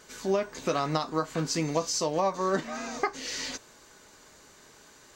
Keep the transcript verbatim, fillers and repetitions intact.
flick that I'm not referencing whatsoever.